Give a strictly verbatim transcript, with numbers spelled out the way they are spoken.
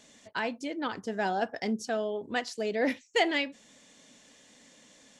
I did not develop until much later than I